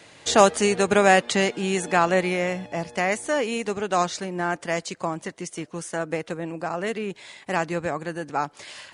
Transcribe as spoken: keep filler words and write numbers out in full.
Slušaoci, dobroveče iz galerije er te es-a i dobrodošli na treći koncert iz ciklusa Beethoven u galeriji Radio Beograda dva.